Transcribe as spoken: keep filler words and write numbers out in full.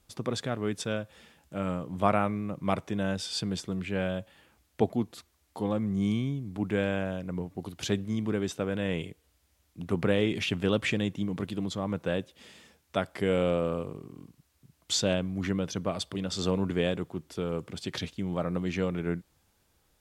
stoperská dvojice uh, Varane, Martinez si myslím, že pokud kolem ní bude, nebo pokud před ní bude vystavený dobrý, ještě vylepšený tým oproti tomu, co máme teď, tak uh, se můžeme třeba aspoň na sezónu dvě, dokud uh, prostě křehkýmu Varanovi, že jo,